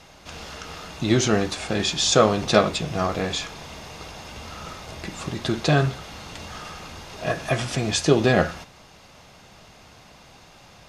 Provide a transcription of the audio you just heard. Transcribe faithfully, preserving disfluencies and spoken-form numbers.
The user interface is so intelligent nowadays. forty-two ten, and everything is still there.